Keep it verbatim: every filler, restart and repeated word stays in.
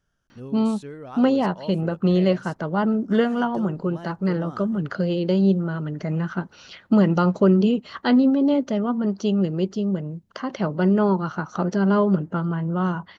อืม No, sir, I ไม่อ was ยากเห็น offered แบ a บนี้เลยค่ะ pass, แต่ว่า เรื่อง I เล่าเหมือน don't คุณตั๊ก like เนี่ the ย เราก็เหมือน เ line. คยได้ยินมาเหมือนกันน่ะค่ะ เหมือนบางคนที่ อันนี้ไม่แน่ใจว่ามันจริงหรือไม่จริง เหมือนถ้าแถวบ้านนอกอะค่ะ เขาจะเล่าเหมือนประมาณว่า